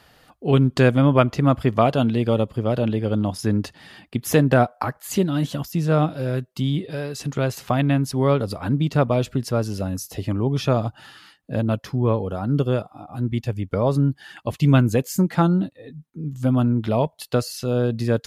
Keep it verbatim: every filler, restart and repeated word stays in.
Und äh, wenn wir beim Thema Privatanleger oder Privatanlegerin noch sind, gibt es denn da Aktien eigentlich aus dieser äh, Decentralized Finance World, also Anbieter beispielsweise, seien es technologischer äh, Natur oder andere Anbieter wie Börsen, auf die man setzen kann, wenn man glaubt, dass äh, dieser